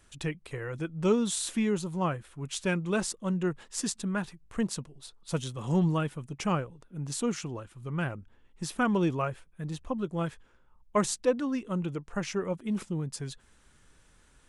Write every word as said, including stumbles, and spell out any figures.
to take care that those spheres of life which stand less under systematic principles, such as the home life of the child and the social life of the man, his family life and his public life, are steadily under the pressure of influences